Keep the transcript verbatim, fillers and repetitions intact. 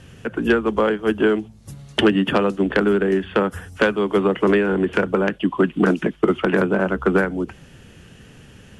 Hát ugye ez a baj, hogy, hogy így haladunk előre, és a feldolgozatlan élelmiszerben látjuk, hogy mentek fölfelé az árak az elmúlt